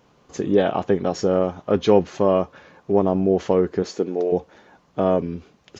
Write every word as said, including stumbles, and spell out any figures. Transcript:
yeah, I think that's a, a job for when I'm more focused and more um,